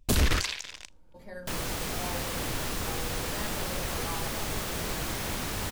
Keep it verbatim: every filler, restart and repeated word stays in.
Care